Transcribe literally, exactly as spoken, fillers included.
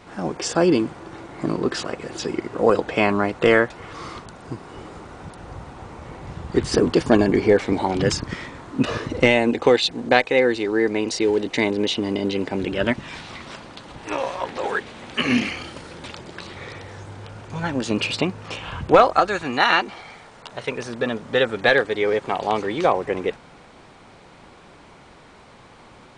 How exciting. And it looks like it's a oil pan right there. It's so different under here from Honda's. And of course, back there is your rear main seal where the transmission and engine come together. Oh, Lord. Well, that was interesting. Well, other than that, I think this has been a bit of a better video, if not longer. You all are going to get